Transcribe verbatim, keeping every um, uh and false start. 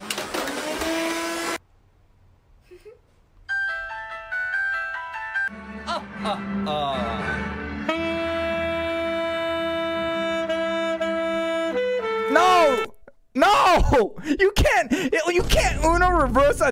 Ah, ah, ah. No! No! You can't! You can't Uno reverse a